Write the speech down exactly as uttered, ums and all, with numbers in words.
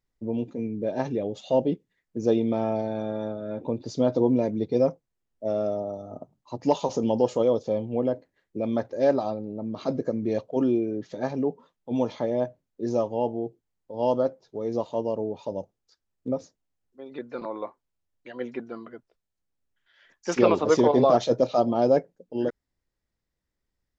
وممكن باهلي او اصحابي، زي ما كنت سمعت جمله قبل كده، آه، هتلخص الموضوع شويه وتفهمه لك. لما اتقال عن لما حد كان بيقول في اهله: هم الحياه، اذا غابوا غابت، واذا حضروا حضرت. بس. جميل جدا والله. جميل جدا بجد. تسلم يا يلا صديقي اسيبك انت والله. عشان تلحق ميعادك. الله